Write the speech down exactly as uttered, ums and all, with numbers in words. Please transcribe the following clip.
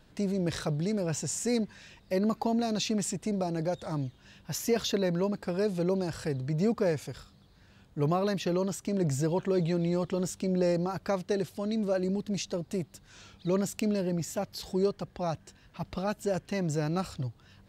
אקטיביים, מחבלים, מרססים, אין מקום לאנשים מסיתים בהנהגת עם. השיח שלהם לא מקרב ולא מאחד, בדיוק ההפך. לומר להם שלא נסכים לגזרות לא הגיוניות, לא נסכים למעקב טלפונים ואלימות משטרתית, לא נסכים לרמיסת זכויות הפרט. הפרט זה אתם, זה אנחנו.